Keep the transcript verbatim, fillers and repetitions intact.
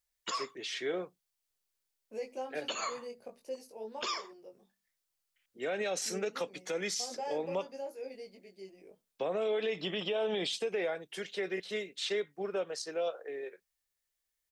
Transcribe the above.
gerçekleşiyor. Reklamcı evet. Böyle kapitalist olmak zorunda mı? Yani aslında öyle kapitalist ben, olmak... Bana biraz öyle gibi geliyor. Bana öyle gibi gelmiyor işte de yani Türkiye'deki şey burada mesela... E,